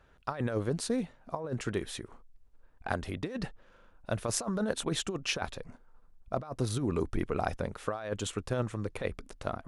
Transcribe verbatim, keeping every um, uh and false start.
I know Vincy. I'll introduce you. And he did, and for some minutes we stood chatting. About the Zulu people, I think. Fryer just returned from the Cape at the time.